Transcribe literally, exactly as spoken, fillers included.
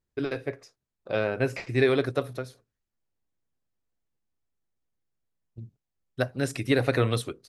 افكت. آه ناس كتير يقول لك الطرف بتاع اسود. لا، ناس كتيره فاكره انه اسود.